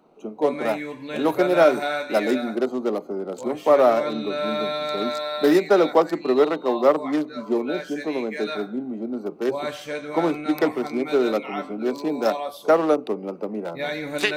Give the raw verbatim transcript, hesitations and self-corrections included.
En contra. En lo general, la Ley de Ingresos de la Federación para el dos mil veintiséis, mediante la cual se prevé recaudar diez billones ciento noventa y tres mil millones de pesos, como explica el presidente de la Comisión de Hacienda, Carlos Antonio Altamirano. Sí,